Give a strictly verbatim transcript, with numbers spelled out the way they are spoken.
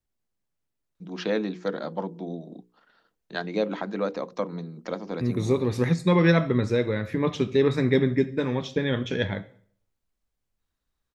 وشال الفرقة برضو، يعني جاب لحد دلوقتي اكتر من تلاتة وتلاتين بالظبط، جون. بس بحس ان هو بقى بيلعب بمزاجه، يعني في ماتش تلاقيه مثلا جامد جدا وماتش تاني ما بيعملش اي حاجه.